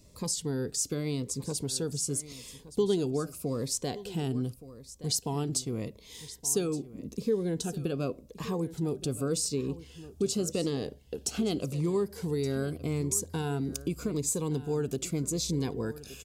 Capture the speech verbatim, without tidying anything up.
customer experience and customer services, building a workforce that can respond to it. So here we're going to talk a bit about how we promote diversity, which has been a tenet of your career, and um, you currently sit on the board of the Transition Network,